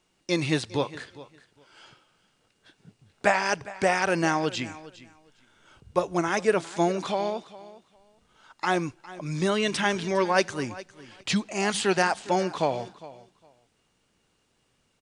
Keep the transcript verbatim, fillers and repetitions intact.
in his book. Bad, bad analogy. But when I get a phone call, I'm a million times more likely to answer that phone call